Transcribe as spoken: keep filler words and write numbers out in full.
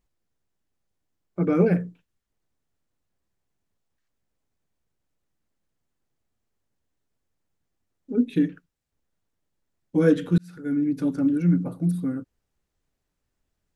Ah bah ouais. Ok. Ouais, du coup, ce serait quand même limité en termes de jeu, mais par contre, euh,